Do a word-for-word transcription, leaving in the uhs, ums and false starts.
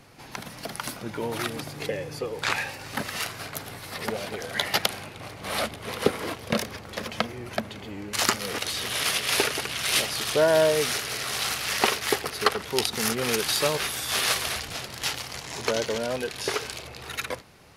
The goal here is to, okay, so what we got here. Plastic bag. So the pull skin unit itself. The bag around it.